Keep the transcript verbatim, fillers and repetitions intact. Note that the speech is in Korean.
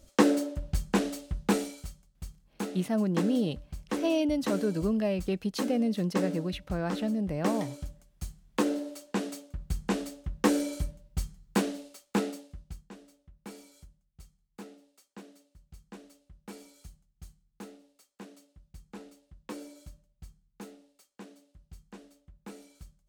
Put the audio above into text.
이상우 님이 새해에는 저도 누군가에게 빛이 되는 존재가 되고 싶어요 하셨는데요.